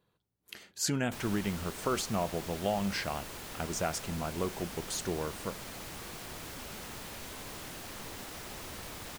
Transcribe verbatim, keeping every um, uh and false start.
Soon after reading her first novel, The Long Shot, I was asking my local bookstore for